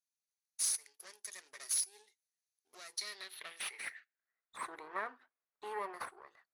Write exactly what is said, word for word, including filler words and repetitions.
Se encuentra en Brasil, Guayana Francesa, Surinam y Venezuela.